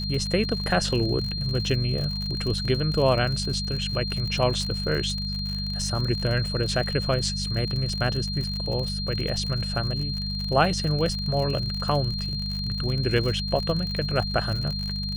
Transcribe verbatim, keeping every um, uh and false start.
The estate of Castlewood in Virginia, which was given to our ancestors by King Charles the First, as some return for the sacrifices made in His Majesty's cause by the Esmond family, lies in Westmoreland County, between the rivers Potomac and Rappahannock,